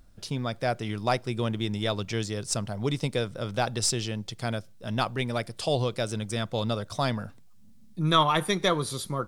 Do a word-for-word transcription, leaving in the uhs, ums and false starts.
A team like that, that you're likely going to be in the yellow jersey at some time. What do you think of, of that decision to kind of uh, not bring like a tall hook as an example, another climber? No, I think that was a smart